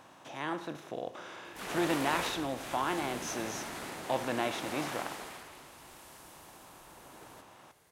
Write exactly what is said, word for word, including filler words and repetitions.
accounted for through the national finances of the nation of Israel.